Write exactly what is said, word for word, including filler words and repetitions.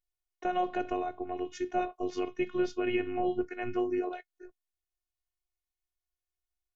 Tant al català com a l'occità, els articles varien molt depenent del dialecte.